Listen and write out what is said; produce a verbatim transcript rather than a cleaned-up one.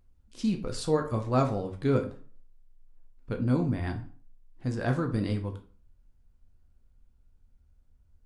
keep a sort of level of good, but no man has ever been able to